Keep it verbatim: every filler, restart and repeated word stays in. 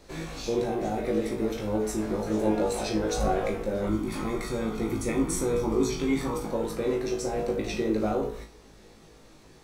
Und haben eigentlich in der ersten Halbzeit noch einen fantastischen Match gezeigt. Ähm, ich denke, die Effizienz kann man rausstreichen, was der Carlos Benecke schon gesagt hat, bei der stehenden Welle.